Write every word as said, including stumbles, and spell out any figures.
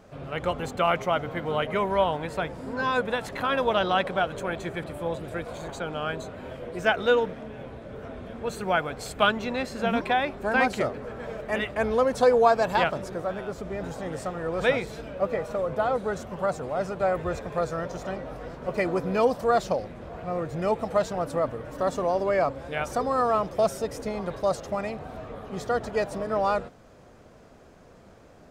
And I got this diatribe of people like, you're wrong. It's like, no, but that's kind of what I like about the twenty-two fifty-fours and the thirty-six oh nines, is that little, what's the right word, sponginess, is that mm-hmm. okay? Very Thank much you. So. And, and let me tell you why that happens, because yeah. I think this will be interesting to some of your listeners. Please. Okay, so a diode bridge compressor. Why is a diode bridge compressor interesting? Okay, with no threshold, in other words, no compression whatsoever, threshold all the way up, yeah. somewhere around plus sixteen to plus twenty, you start to get some interlock